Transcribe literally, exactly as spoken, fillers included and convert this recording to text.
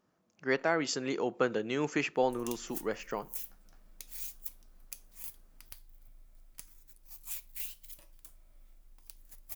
Greta recently opened a new Fishball Noodle Soup restaurant.